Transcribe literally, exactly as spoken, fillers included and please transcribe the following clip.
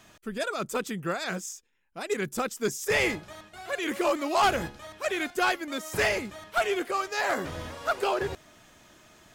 Forget about touching grass. I need to touch the sea. I need to go in the water. I need to dive in the sea. I need to go in there. I'm going in.